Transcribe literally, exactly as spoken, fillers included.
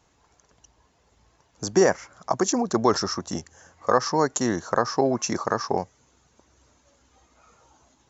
сбер а почему ты больше шути хорошо окей хорошо учи хорошо